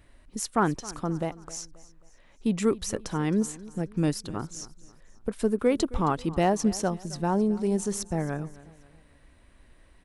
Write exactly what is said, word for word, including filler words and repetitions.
His front is convex. He droops at times, like most of us, but for the greater part he bears himself as valiantly as a sparrow.